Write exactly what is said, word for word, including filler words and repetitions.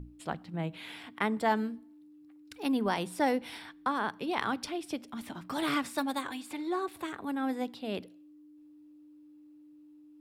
it's like to me. And um, anyway, so uh, yeah, I tasted, I thought, I've got to have some of that. I used to love that when I was a kid.